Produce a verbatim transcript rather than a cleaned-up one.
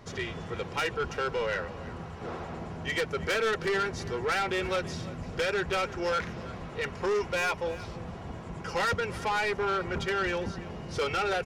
for the Piper Turbo Aero. You get the better appearance, the round inlets, better ductwork, improved baffles, carbon fiber materials, so none of that